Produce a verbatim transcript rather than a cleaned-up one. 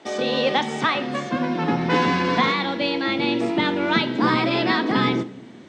See the sights. That'll be my name spelled right. Lighting up nights.